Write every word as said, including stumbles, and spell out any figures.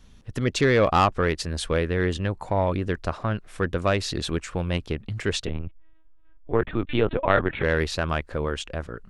If the material operates in this way, there is no call either to hunt for devices which will make it interesting or to appeal to arbitrary semi-coerced effort.